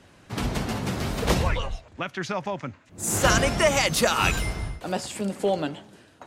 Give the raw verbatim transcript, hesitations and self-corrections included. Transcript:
Left herself open. Sonic the Hedgehog. A message from the foreman.